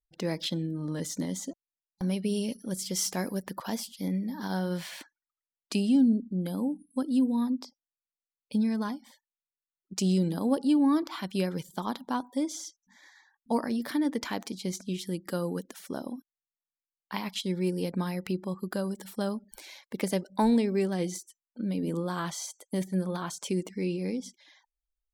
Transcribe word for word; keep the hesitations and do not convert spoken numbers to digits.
directionlessness, maybe let's just start with the question of, do you know what you want in your life? Do you know what you want? Have you ever thought about this? Or are you kind of the type to just usually go with the flow? I actually really admire people who go with the flow, because I've only realized maybe last within the last two, three years